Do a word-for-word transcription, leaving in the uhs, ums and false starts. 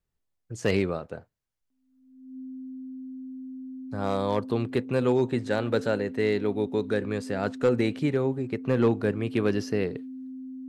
सही बात है। हाँ, और तुम कितने लोगों की जान बचा लेते लोगों को गर्मियों से। आजकल देख ही रहे हो कि कितने लोग गर्मी की वजह से